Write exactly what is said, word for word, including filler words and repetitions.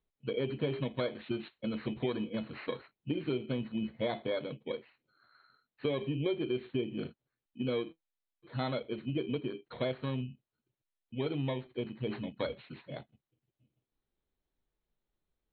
the educational practices, and the supporting infrastructure. These are the things we have to have in place. So if you look at this figure, you know, kind of, if you get look at classroom, where do most educational practices happen?